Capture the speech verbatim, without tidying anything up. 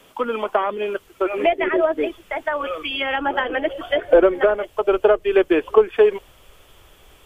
كل المتعاملين الاقتصاديين. ماذا عن وظائف التزوج في رمضان؟ ما نفس رمضان بقدرة ربي لاباس، كل شيء